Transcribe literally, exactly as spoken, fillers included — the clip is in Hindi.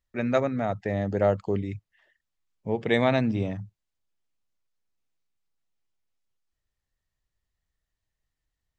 वृंदावन में आते हैं विराट कोहली। वो प्रेमानंद जी हैं।